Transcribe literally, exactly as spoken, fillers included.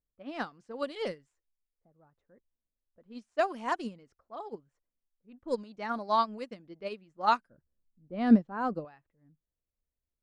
"Damn, so it is," said Rochfort. "But he's so heavy in his clothes. He'd pull me down along with him to Davy's locker. Damn if I'll go after him."